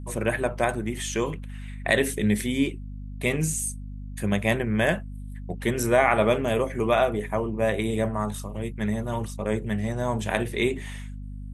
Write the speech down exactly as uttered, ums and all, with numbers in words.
في الرحلة بتاعته دي في الشغل عرف إن في كنز في مكان ما، والكنز ده على بال ما يروح له بقى بيحاول بقى إيه يجمع الخرايط من هنا والخرايط من هنا ومش عارف إيه.